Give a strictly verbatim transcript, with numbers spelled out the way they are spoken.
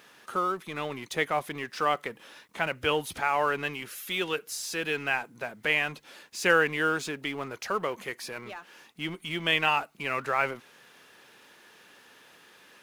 curve, you know, when you take off in your truck, it kind of builds power and then you feel it sit in that, that band. Sarah, in yours, it'd be when the turbo kicks in. Yeah. You, you may not, you know, drive it